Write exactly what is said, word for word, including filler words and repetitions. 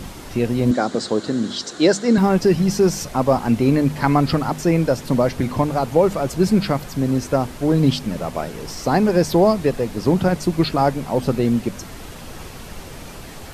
Ferien gab es heute nicht. Erstinhalte hieß es, aber an denen kann man schon absehen, dass zum Beispiel Konrad Wolf als Wissenschaftsminister wohl nicht mehr dabei ist. Seinem Ressort wird der Gesundheit zugeschlagen, außerdem gibt es